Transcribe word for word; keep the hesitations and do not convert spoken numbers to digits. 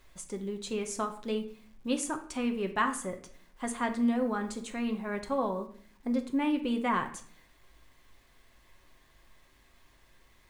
said Lucia softly. "Miss Octavia Bassett has had no one to train her at all, and it may be that